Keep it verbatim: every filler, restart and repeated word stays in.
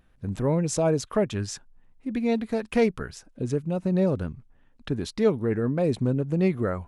Then, throwing aside his crutches, he began to cut capers as if nothing ailed him, to the still greater amazement of the Negro.